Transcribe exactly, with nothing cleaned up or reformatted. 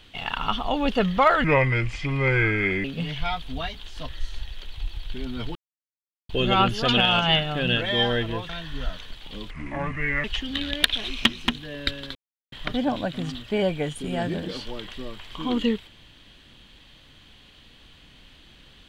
Yeah, oh, with a bird on its leg. We have white socks. Well, Rothschild. Kind of gorgeous. Okay. Are they actually red? This is the... They don't look as big as the others. Oh, they're